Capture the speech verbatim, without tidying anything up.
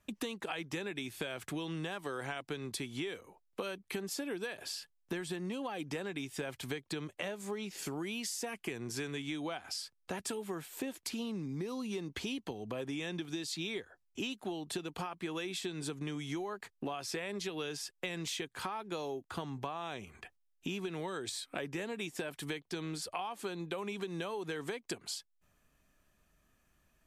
You think identity theft will never happen to you. But consider this. There's a new identity theft victim every three seconds in the U S. That's over fifteen million people by the end of this year, equal to the populations of New York, Los Angeles, and Chicago combined. Even worse, identity theft victims often don't even know they're victims.